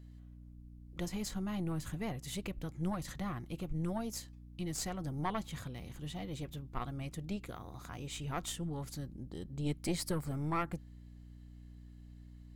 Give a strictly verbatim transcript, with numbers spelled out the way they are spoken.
Dat heeft voor mij nooit gewerkt. Dus ik heb dat nooit gedaan. Ik heb nooit in hetzelfde malletje gelegen. Dus, hè, dus je hebt een bepaalde methodiek. Al ga je shiatsu of de, de diëtiste of de market